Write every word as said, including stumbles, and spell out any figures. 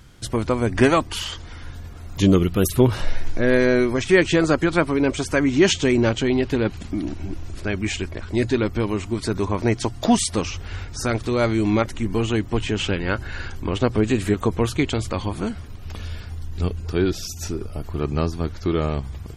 Sportowe Grot. Dzień dobry Państwu. E, właściwie księdza Piotra powinienem przedstawić jeszcze inaczej, nie tyle w najbliższych dniach, nie tyle proboszcz w Górce Duchownej, co kustosz Sanktuarium Matki Bożej Pocieszenia, można powiedzieć wielkopolskiej Częstochowy? No, to jest akurat nazwa, która